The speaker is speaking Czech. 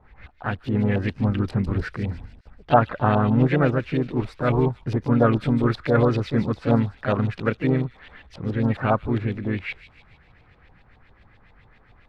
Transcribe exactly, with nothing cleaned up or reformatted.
a tím je Zikmund Lucemburský. Tak a můžeme začít u vztahu Zikmunda Lucemburského se svým otcem Karlem čtvrtým. Samozřejmě chápu, že když